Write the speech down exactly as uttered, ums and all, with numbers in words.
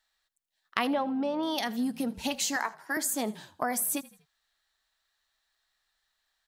I know many of you can picture a person or a situation